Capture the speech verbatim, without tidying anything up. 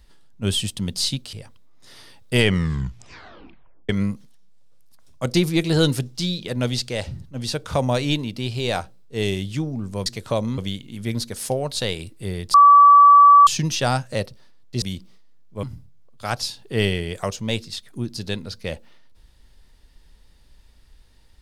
noget systematik her. Øhm, øhm, og det er i virkeligheden fordi, at når vi, skal, når vi så kommer ind i det her øh, hjul, hvor vi skal komme, hvor vi i virkeligheden skal foretage, øh, synes jeg, at det vi var ret øh, automatisk ud til den, der skal